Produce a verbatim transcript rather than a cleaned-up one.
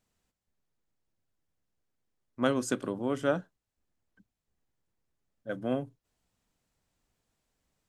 Mas você provou já? É bom?